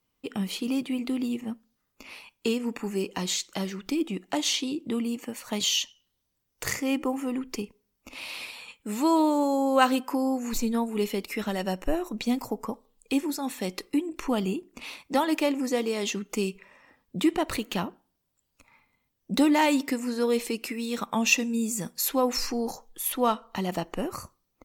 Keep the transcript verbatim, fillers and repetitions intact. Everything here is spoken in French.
un filet d'huile d'olive. Et vous pouvez aj- ajouter du hachis d'olive fraîche, très bon velouté. Vos haricots, vous sinon vous les faites cuire à la vapeur, bien croquants, et vous en faites une poêlée dans laquelle vous allez ajouter du paprika, de l'ail que vous aurez fait cuire en chemise, soit au four, soit à la vapeur,